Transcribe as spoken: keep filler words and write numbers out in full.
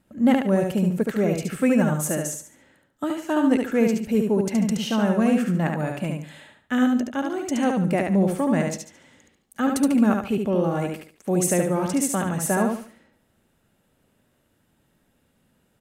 Networking for creative freelancers. I found that creative people tend to shy away from networking, and I'd like to help them get more from it. I'm talking about people like voiceover artists like myself,